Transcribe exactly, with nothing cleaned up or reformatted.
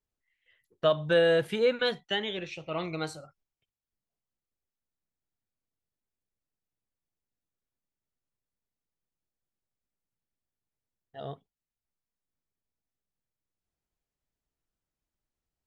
طب آه، في ايه ما- تاني غير الشطرنج مثلا؟ اه.